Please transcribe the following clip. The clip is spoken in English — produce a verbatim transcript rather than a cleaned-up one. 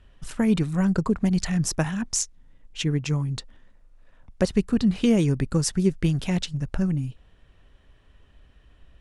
"Afraid you've rung a good many times, perhaps," she rejoined. "But we couldn't hear you because we've been catching the pony."